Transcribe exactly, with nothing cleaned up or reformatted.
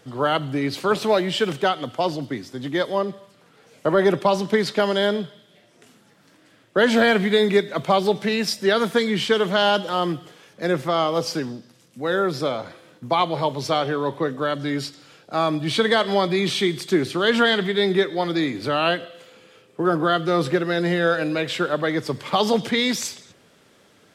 grab these. First of all, you should have gotten a puzzle piece. Did you get one? Everybody get a puzzle piece coming in? Raise your hand if you didn't get a puzzle piece. The other thing you should have had, um, and if, uh, let's see, where's, uh, Bob will help us out here real quick, grab these. Um, you should have gotten one of these sheets too. So raise your hand if you didn't get one of these, all right? We're gonna grab those, get them in here, and make sure everybody gets a puzzle piece.